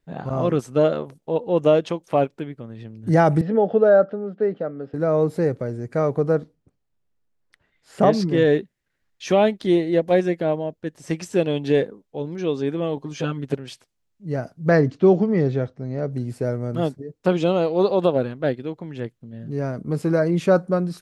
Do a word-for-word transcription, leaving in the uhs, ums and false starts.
Ya Vallahi. orası da o, o da çok farklı bir konu şimdi. Ya bizim okul hayatımızdayken mesela olsa yapay zeka o kadar sanmıyorum. Keşke şu anki yapay zeka muhabbeti sekiz sene önce olmuş olsaydı ben okulu şu an bitirmiştim. Ya belki de okumayacaktın ya bilgisayar Ha, mühendisliği. tabii canım o, o da var yani. Belki de okumayacaktım yani. Ya mesela inşaat mühendisliği